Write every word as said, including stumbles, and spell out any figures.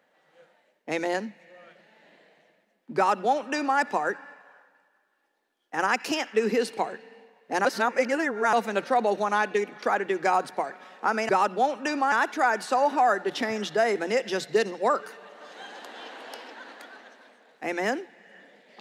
Amen? God won't do my part, and I can't do his part. And I'm really myself into trouble when I do try to do God's part. I mean, God won't do my... I tried so hard to change Dave, and it just didn't work. Amen?